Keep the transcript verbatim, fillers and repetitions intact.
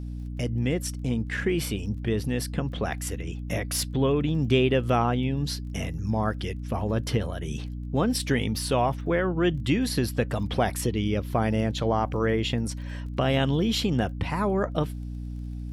Amidst increasing business complexity, exploding data volumes, and market volatility, OneStream software reduces the complexity of financial operations by unleashing the power of